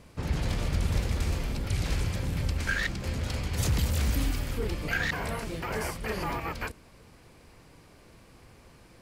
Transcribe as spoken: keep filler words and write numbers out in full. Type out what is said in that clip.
Critical target displayed.